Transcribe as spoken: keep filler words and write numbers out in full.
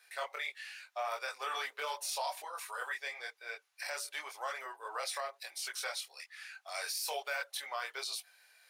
company uh, that literally built software for everything that, that has to do with running a, a restaurant, and successfully. I uh, sold that to my business